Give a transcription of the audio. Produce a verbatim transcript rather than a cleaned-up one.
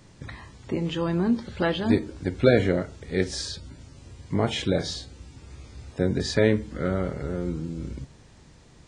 The enjoyment, the pleasure? The, the pleasure, it's much less than the same uh, um,